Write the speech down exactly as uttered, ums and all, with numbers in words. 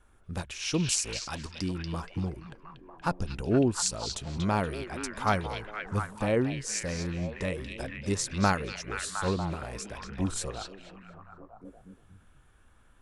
that Shumse ad-Din Mahmud happened also to marry at Cairo the very same day that this marriage was solemnized at Bussorah.